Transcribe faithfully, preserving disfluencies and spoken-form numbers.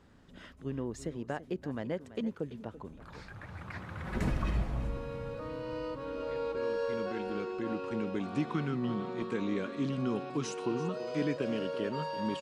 Bruno Seriba est aux manettes et Nicole Duparc au micro. Le prix Nobel d'économie est allé à Elinor Ostrom. Elle est américaine, mais